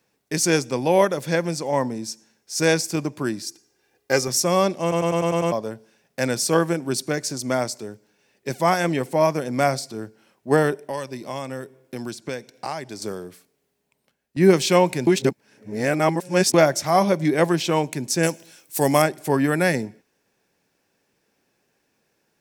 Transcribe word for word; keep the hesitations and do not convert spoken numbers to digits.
It says, the Lord of heaven's armies says to the priest, as a son honors his father and a servant respects his master, if I am your father and master, where are the honor and respect I deserve? You have shown contempt, and I'm to ask, how have you ever shown contempt for my for your name?